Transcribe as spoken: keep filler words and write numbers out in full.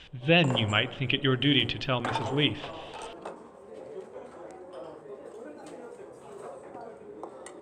Then you might think it your duty to tell Missus Leith.